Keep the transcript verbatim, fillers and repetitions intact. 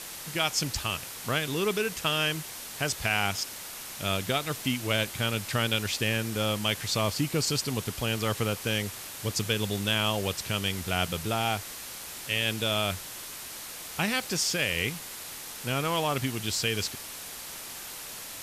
got some time, right? A little bit of time has passed, uh, gotten our feet wet, kind of trying to understand uh, Microsoft's ecosystem, what their plans are for that thing, what's available now, what's coming, blah, blah, blah. And uh, I have to say, now I know a lot of people just say this